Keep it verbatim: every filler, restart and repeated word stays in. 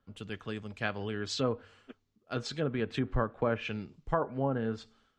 to the Cleveland Cavaliers. So it's going to be a two-part question. Part one is,